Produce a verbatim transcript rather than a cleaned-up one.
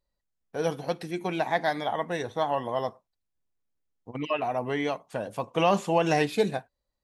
تقدر تحط فيه كل حاجة عن العربية، صح ولا غلط؟ ونوع العربية ف- فالكلاس هو اللي هيشيلها.